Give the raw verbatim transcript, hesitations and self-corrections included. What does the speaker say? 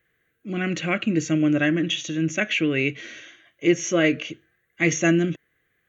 when I'm talking to someone that I'm interested in sexually, it's like I send them